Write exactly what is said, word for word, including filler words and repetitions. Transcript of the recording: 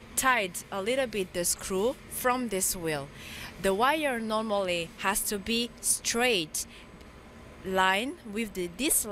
tied a little bit the screw from this wheel. The wire normally has to be straight line with the this